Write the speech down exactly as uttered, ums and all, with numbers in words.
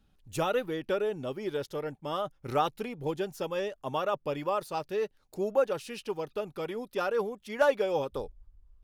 જ્યારે વેઈટરે નવી રેસ્ટોરન્ટમાં રાત્રિભોજન સમયે અમારા પરિવાર સાથે ખૂબ જ અશિષ્ટ વર્તન કર્યું ત્યારે હું ચિડાઈ ગયો હતો.